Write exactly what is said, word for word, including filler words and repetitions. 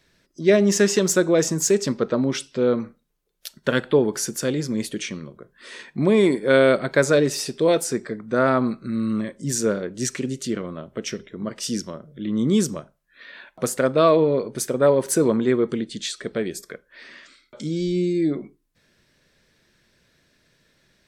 Я не совсем согласен с этим, потому что трактовок социализма есть очень много. Мы э, оказались в ситуации, когда э, из-за дискредитированного, подчеркиваю, марксизма, ленинизма пострадала, пострадала в целом левая политическая повестка. И